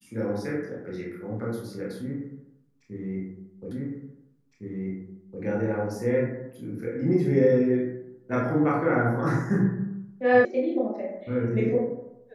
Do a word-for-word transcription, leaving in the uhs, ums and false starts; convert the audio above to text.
suis la recette. Après, j'ai vraiment pas de souci là-dessus. Je vais, je vais regarder la recette. Limite, je vais la prendre par cœur à la fin. Euh, c'est libre en fait. Ouais, Mais pour